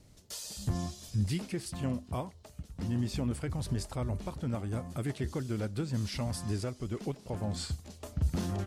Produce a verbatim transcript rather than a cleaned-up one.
dix questions A, une émission de Fréquence Mistral en partenariat avec l'école de la deuxième chance des Alpes de Haute-Provence.